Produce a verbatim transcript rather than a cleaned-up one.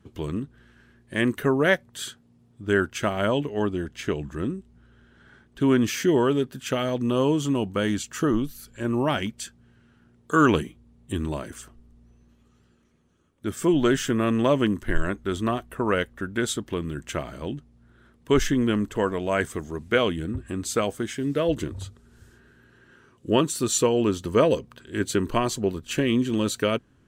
discipline and correct their child or their children to ensure that the child knows and obeys truth and right early in life. The foolish and unloving parent does not correct or discipline their child, pushing them toward a life of rebellion and selfish indulgence. Once the soul is developed, it's impossible to change unless God